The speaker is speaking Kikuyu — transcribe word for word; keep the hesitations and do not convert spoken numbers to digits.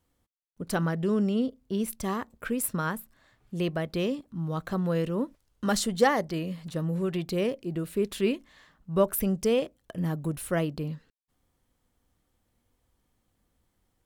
utamaduni, Easter, Christmas, Labor Day, Mwaka Mweru, Mashujaa Day, Jamhuri Day, Eid al-Fitr, Boxing Day na Good Friday.